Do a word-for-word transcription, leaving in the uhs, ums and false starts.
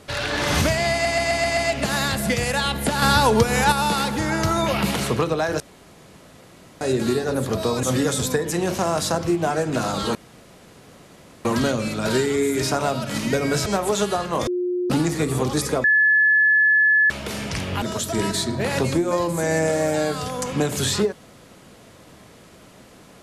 Στο πρώτο live η εμπειρία ήταν πρωτόγνωρη. Βγήκα στο stage, νιώθα σαν την αρένα Ρωμαίων, δηλαδή σαν να μπαίνω μέσα να βγω ζωντανό. Κινήθηκα και φορτίστηκα υποστήριξη, το οποίο με, με ενθουσίασε.